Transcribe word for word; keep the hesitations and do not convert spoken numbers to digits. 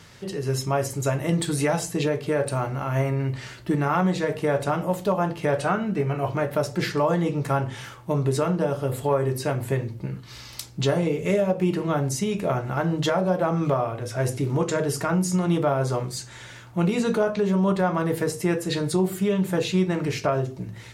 Es ist meistens ein enthusiastischer Kirtan, ein dynamischer Kirtan, oft auch ein Kirtan, den man auch mal etwas beschleunigen kann, um besondere Freude zu empfinden. Jai, Ehrerbietung an Sieg an, an Jagadamba, das heißt die Mutter des ganzen Universums. Und diese göttliche Mutter manifestiert sich in so vielen verschiedenen Gestalten.